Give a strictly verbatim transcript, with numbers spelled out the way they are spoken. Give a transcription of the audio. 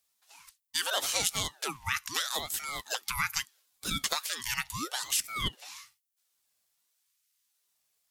Even if he's not directly involved, like directly impacting any given school,